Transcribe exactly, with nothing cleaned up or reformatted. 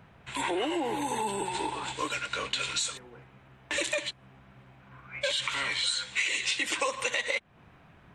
Ooh, we're gonna go to the... Jesus Christ. She pulled the